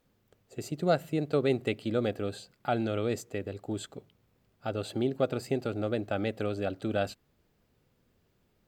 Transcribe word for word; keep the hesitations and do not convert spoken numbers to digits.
Se sitúa a ciento veinte kilómetros al noroeste del Cusco, a dos mil cuatrocientos noventa metros de altura.